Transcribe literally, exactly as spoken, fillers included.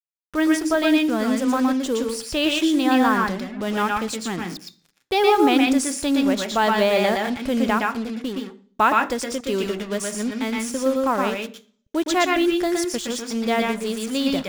principal influence among the troops stationed near London were not his friends. They were men distinguished by valor and conduct in the field, but destitute of wisdom and civil courage, which had been conspicuous in their deceased leader.